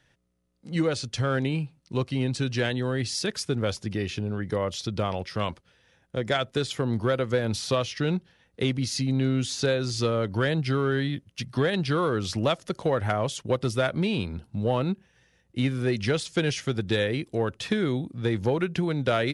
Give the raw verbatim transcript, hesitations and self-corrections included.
U S attorney looking into January sixth investigation in regards to Donald Trump. I got this from Greta Van Susteren. A B C News says uh, grand jury grand jurors left the courthouse. What does that mean? One, either they just finished for the day, or two, they voted to indict